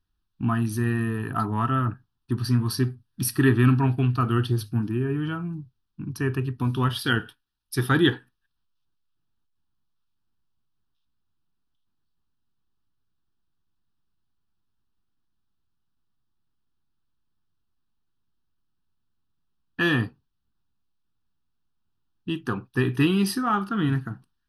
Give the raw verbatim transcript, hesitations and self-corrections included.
Mas é agora, tipo assim, você escrevendo para um computador te responder, aí eu já não, não sei até que ponto eu acho certo. Você faria? É, então, tem, tem esse lado também, né, cara?